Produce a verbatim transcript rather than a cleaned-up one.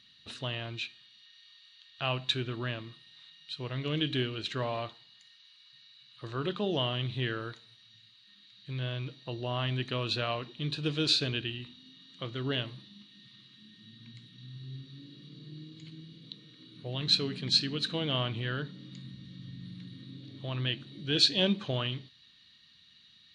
flange out to the rim. So what I'm going to do is draw a vertical line here and then a line that goes out into the vicinity of the rim. Rolling so we can see what's going on here. I want to make this endpoint